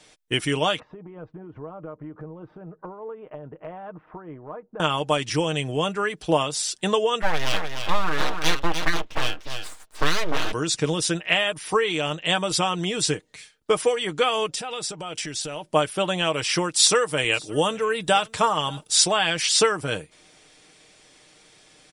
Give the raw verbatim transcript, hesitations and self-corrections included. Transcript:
If you like C B S News Roundup, you can listen early and ad-free right now by joining Wondery Plus in the Wondery app. Members can listen ad-free on Amazon Music. Before you go, tell us about yourself by filling out a short survey at Wondery dot com slash survey.